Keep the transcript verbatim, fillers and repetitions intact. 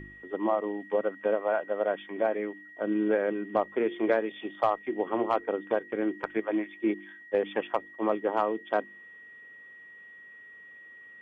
زمار و بۆرە دەڤرا شنگاری و باکوورێ شنگاریشی صافی بۆ هەموو هاتە ڕزگارکردن تقریبا نزیکی شەش هەفت کۆمەلگەها و چار